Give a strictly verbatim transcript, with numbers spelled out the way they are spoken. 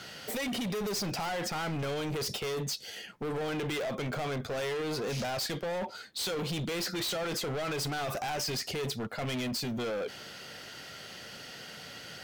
I think he did this entire time knowing his kids were going to be up-and-coming players in basketball, so he basically started to run his mouth as his kids were coming into the...